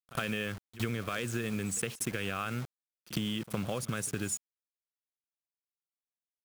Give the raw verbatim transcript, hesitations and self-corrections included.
eine junge Waise in den sechziger Jahren, die vom Hausmeister des